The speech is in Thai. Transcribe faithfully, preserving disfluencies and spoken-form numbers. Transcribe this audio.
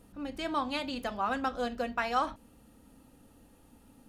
ทำไมเจ๊มองแง่ดีจังวะมันบังเอิญเกินไปเหรอ